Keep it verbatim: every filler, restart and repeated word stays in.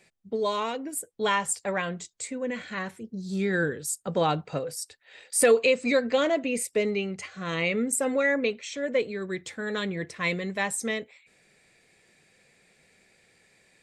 blogs last around two and a half years, a blog post. So if you're going to be spending time somewhere, make sure that your return on your time investment